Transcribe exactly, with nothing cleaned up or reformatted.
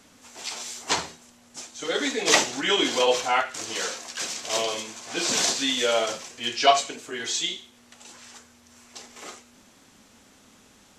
So everything looks really well packed in here. Um, this is the, uh, the adjustment for your seat.